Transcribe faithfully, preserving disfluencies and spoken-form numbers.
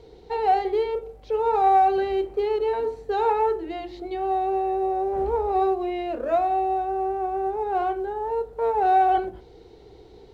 Пчелы терясат вишневый ран.